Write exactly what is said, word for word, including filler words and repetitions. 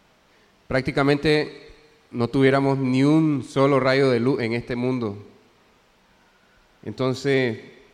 prácticamente no tuviéramos ni un solo rayo de luz en este mundo. Entonces,